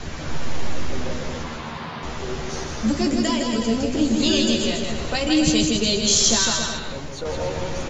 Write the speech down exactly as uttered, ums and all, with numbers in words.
Вы когда-нибудь не приедете? Париж, я тебе обещал.